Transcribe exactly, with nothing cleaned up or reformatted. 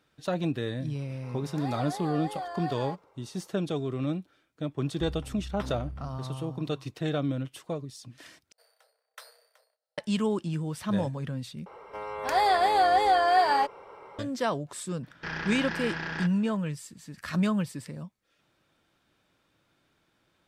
짝인데 예. 거기서 이제 나는 솔로는 조금 더 이 시스템적으로는 그냥 본질에 더 충실하자. 아. 그래서 조금 더 디테일한 면을 추구하고 있습니다. 일 호, 이 호, 삼 호 네. 뭐 이런 식. 혼자 옥순 왜 이렇게 익명을 쓰, 가명을 쓰세요?